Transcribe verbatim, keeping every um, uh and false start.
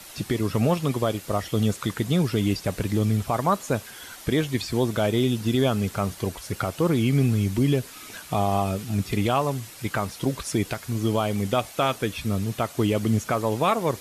теперь уже можно говорить, прошло несколько дней, уже есть определенная информация. Прежде всего сгорели деревянные конструкции, которые именно и были а, материалом реконструкции так называемой. Достаточно, ну такой, я бы не сказал варвар,